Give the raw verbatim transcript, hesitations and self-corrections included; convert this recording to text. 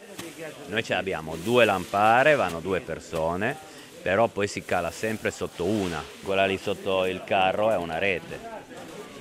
Noi ce l'abbiamo due lampare, vanno due persone, però poi si cala sempre sotto una, quella lì sotto il carro è una rete.